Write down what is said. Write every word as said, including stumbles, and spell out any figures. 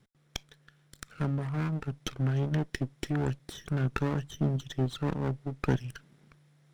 Amahanga Tumaini Titi wakinaga akingiriza abugarira